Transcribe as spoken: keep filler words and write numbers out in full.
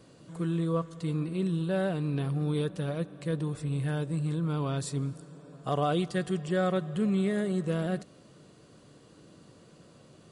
كل وقت إلا أنه يتأكد في هذه المواسم. أرأيت تجار الدنيا إذا أتى